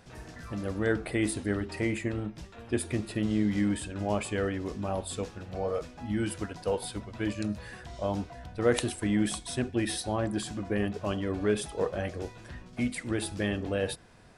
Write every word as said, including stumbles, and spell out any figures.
In the rare case of irritation, discontinue use and wash the area with mild soap and water. Use with adult supervision. Um, directions for use: simply slide the super band on your wrist or ankle. Each wristband lasts